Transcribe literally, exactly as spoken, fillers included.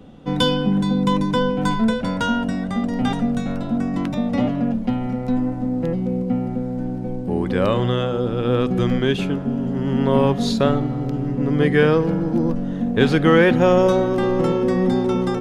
Oh, down at the mission of San Miguel is a great house